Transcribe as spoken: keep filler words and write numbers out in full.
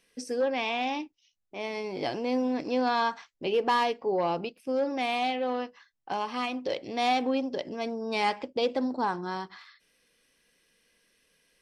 xưa nè, giống như như mấy cái bài của Bích Phương nè, rồi uh, Hà Anh Tuấn nè, Bùi Anh Tuấn, và nhà cách đây tầm khoảng uh,